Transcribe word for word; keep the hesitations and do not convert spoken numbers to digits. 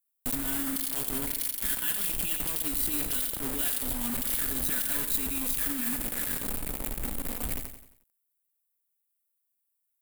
I know you can't probably see the, the L E D is on because their L C D screen.